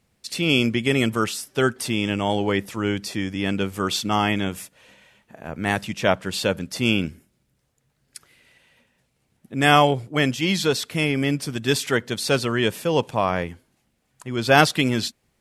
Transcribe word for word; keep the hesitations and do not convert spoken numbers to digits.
sixteen, beginning in verse thirteen and all the way through to the end of verse nine of uh, Matthew chapter seventeen. Now, when Jesus came into the district of Caesarea Philippi, he was asking his